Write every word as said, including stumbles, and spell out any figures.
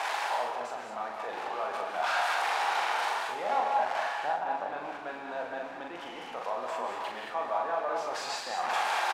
Av og til snakker man til, og da er det sånn der. Ja, ok. Ja, men, men, men, men, men det er ikke gitt at alle får like mye. Det kan være, ja, det er et slags system.